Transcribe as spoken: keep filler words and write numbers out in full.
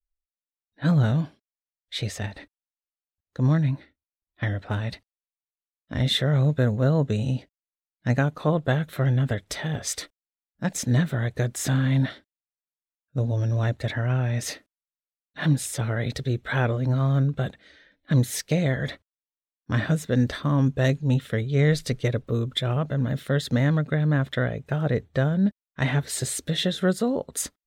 "Hello," she said. "Good morning," I replied. "I sure hope it will be. I got called back for another test. That's never a good sign." The woman wiped at her eyes. "I'm sorry to be prattling on, but I'm scared. My husband Tom begged me for years to get a boob job, and my first mammogram after I got it done, I have suspicious results.